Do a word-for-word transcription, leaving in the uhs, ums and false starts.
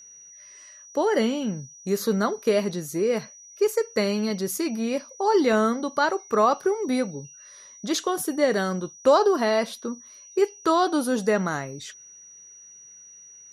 Porém, isso não quer dizer que se tenha de seguir olhando para o próprio umbigo, desconsiderando todo o resto e todos os demais.